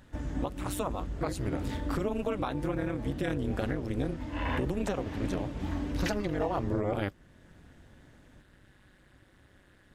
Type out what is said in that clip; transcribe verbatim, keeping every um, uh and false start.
막 다 쏴 막. 맞습니다. 그런 걸 만들어내는 위대한 인간을 우리는 노동자라고 부르죠. 사장님이라고 안 불러요? 네.